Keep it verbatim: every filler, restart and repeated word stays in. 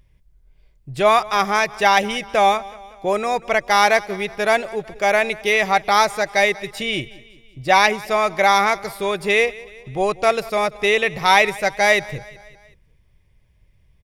जँ अहाँ चाही तँ कोनो प्रकारक वितरण उपकरणकेँ हटा सकैत छी जाहिसँ ग्राहक सोझे बोतलसँ तेल ढारि सकथि।